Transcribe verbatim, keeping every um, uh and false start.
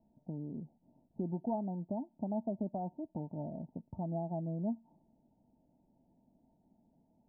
C'est, c'est beaucoup en même temps. Comment ça s'est passé pour euh, cette première année-là?